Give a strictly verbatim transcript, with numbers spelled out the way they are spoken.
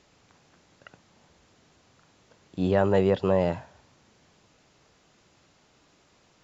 я наверное